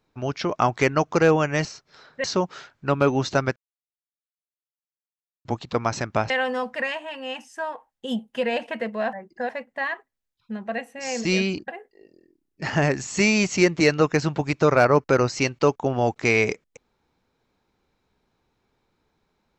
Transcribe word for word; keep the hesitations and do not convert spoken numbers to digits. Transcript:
mucho, aunque no creo en es- eso, no me gusta meter un poquito más en paz. Pero no crees en eso y crees que te pueda afectar. ¿No parece medio Sí, raro? sí, sí entiendo que es un poquito raro, pero siento como que